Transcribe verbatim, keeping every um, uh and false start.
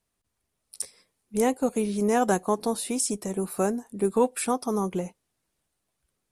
Bien qu'originaire d'un canton suisse italophone, le groupe chante en anglais.